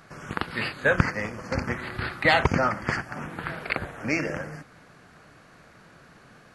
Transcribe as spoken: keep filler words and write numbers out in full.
is something from the Kyatsam leaders